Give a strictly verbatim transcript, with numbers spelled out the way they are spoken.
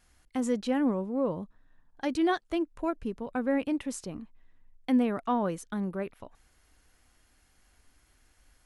As a general rule, I do not think poor people are very interesting, and they are always ungrateful.